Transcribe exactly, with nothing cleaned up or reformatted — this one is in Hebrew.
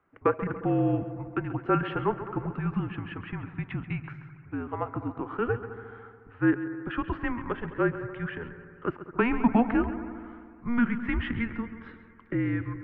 באתי לפה, אני רוצה לשנות את כמות היוזרים שמשמשים לפיצ'ר X ברמה כזאת או אחרת, ופשוט עושים מה שנקרא execution. אז באים בבוקר, מריצים שאילתות,